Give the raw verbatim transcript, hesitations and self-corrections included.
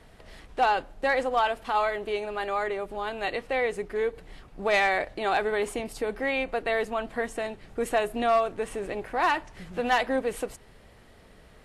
The, there is a lot of power in being the minority of one, that if there is a group where, you know, everybody seems to agree, but there is one person who says, no, this is incorrect, mm-hmm. then that group is substantial.